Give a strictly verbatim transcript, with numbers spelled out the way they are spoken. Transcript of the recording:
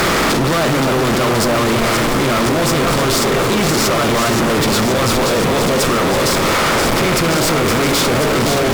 right in the middle of Devil's Alley. You know, it wasn't close to either sideline, but it just was what it was. That's where it was. Came to us, sort of reached the hook and hold,